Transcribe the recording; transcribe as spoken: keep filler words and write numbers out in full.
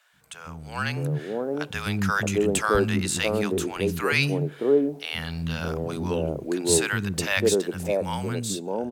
Uh, warning. I do encourage you to turn to Ezekiel twenty-three, and uh, we will consider the text in a few moments.